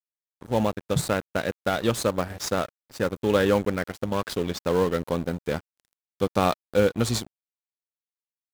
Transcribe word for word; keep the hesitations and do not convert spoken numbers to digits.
huomaatit tuossa, että, että jossain vaiheessa sieltä tulee jonkunnäköistä maksullista Rogan-contenttia. Tota, no siis